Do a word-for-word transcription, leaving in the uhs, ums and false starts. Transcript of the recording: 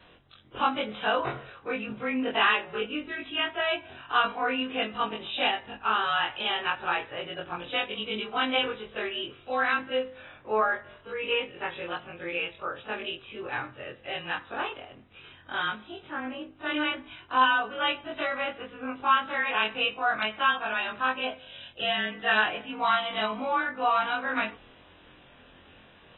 pump and tote, where you bring the bag with you through T S A, um, or you can pump and ship, uh, and that's what I, I did, the pump and ship. And you can do one day, which is thirty-four ounces, or three days, it's actually less than three days, for seventy-two ounces, and that's what I did. Um, hey, Tommy. So anyway, uh, we like the service. This isn't sponsored. I paid for it myself out of my own pocket, and uh, if you want to know more, go on over my